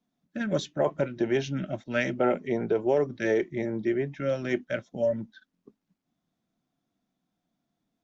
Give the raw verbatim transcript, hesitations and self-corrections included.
There was proper division of labour in the work they individually performed.